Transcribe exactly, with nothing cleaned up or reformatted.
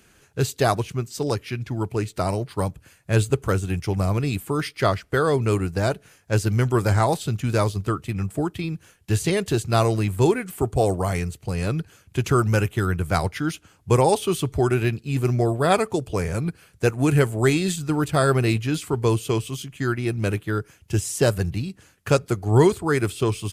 establishment's selection to replace Donald Trump as the presidential nominee. First, Josh Barro noted that, as a member of the House in two thousand thirteen and fourteen, DeSantis not only voted for Paul Ryan's plan to turn Medicare into vouchers, but also supported an even more radical plan that would have raised the retirement ages for both Social Security and Medicare to seventy, cut the growth rate of Social